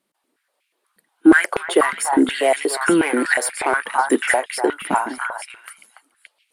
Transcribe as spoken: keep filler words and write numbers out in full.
Michael Jackson shared his command as part of the Jackson Five.